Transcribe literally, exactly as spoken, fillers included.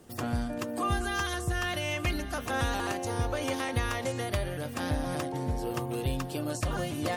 ko za a sare min kafa ta bai hana ni na rarrafa zo gurin ki masoyiya.